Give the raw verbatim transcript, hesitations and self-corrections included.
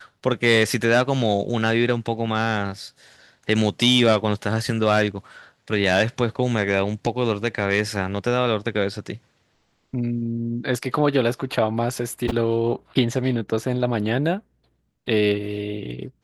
porque si te da como una vibra un poco más emotiva cuando estás haciendo algo, pero ya después como me da un poco de dolor de cabeza, ¿no te da dolor de cabeza a ti? Mm, es que como yo la escuchaba más estilo quince minutos en la mañana, eh,